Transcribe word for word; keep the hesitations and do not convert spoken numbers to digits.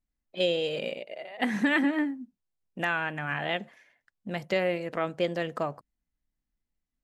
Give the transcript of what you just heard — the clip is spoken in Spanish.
Eh, No, no, a ver, me estoy rompiendo el coco.